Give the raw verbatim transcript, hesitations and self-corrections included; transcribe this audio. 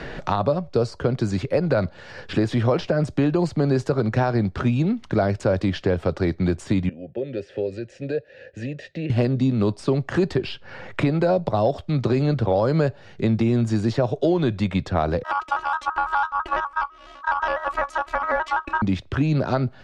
Aber das könnte sich ändern. Schleswig-Holsteins Bildungsministerin Karin Prien, gleichzeitig stellvertretende C D U-Bundesvorsitzende, sieht die Handynutzung kritisch. Kinder brauchten dringend Räume, in denen sie sich auch ohne digitale kündigt Prien an,